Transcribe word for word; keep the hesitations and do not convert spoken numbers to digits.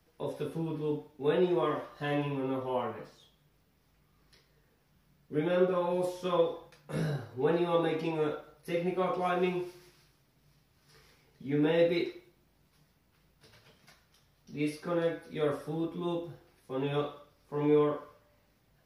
of the foot loop when you are hanging on a harness. Remember also, when you are making a technical climbing, you maybe disconnect your foot loop from your, from your